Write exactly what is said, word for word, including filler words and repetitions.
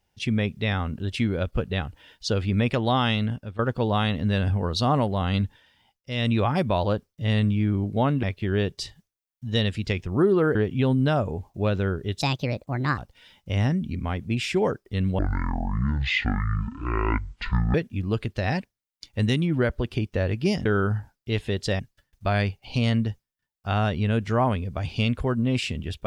that you make down, that you uh, put down. So if you make a line, a vertical line, and then a horizontal line, and you eyeball it, and you want accurate, then if you take the ruler, you'll know whether it's accurate or not. And you might be short in one area, so you add to it. You look at that, and then you replicate that again. Or if it's at by hand, uh, you know, drawing it by hand coordination, just by